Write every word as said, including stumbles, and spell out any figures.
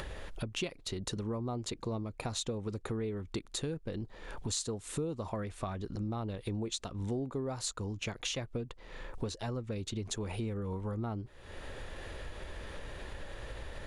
objected to the romantic glamour cast over the career of Dick Turpin, was still further horrified at the manner in which that vulgar rascal, Jack Sheppard, was elevated into a hero of romance.